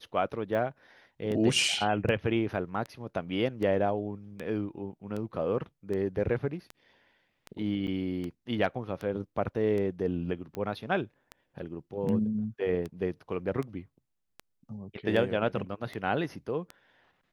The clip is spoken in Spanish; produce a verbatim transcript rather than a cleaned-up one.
cuatro ya, eh, tenía Ush. al referees al máximo también, ya era un, edu- un educador de, de referees y, y ya comenzó a hacer parte del, del grupo nacional, el grupo Mm, de, de Colombia Rugby. ok, Entonces ya, ya no hay ok. torneos nacionales y todo,